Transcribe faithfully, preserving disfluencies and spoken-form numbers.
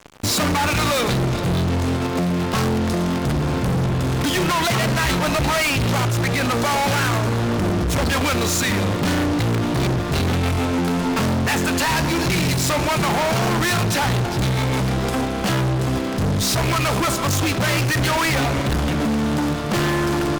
Somebody to love. You know, late at night when the raindrops begin to fall out from your windowsill, that's the time you need someone to hold real tight, someone to whisper sweet things in your ear.